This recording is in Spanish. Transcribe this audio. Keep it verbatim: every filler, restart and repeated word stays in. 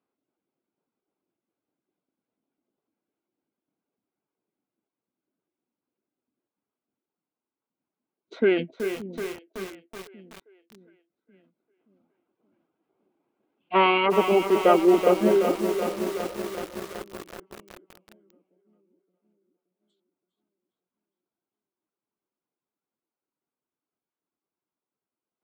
Sí, sí, ah, o sea, como que te agotas mucho.